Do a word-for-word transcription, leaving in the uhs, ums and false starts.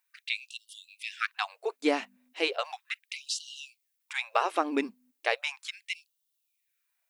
truyền tin vững về hoạt động quốc gia hay ở mục đích cao xa hơn, truyền bá văn minh, cải biên chính tin.